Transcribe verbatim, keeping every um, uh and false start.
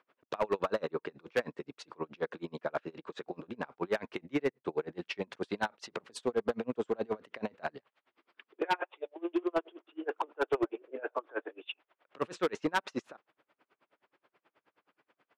Paolo Valerio, che è docente di psicologia clinica alla Federico secondo di Napoli e anche direttore del centro Sinapsi. Professore, benvenuto su Radio Vaticana Italia. Grazie, buongiorno a tutti gli ascoltatori e ascoltatrici. Professore, Sinapsi sta